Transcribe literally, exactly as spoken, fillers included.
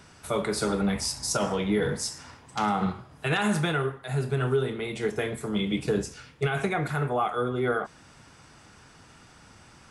focus over the next several years. Um, and that has been a has been a really major thing for me because, you know, I think I'm kind of a lot earlier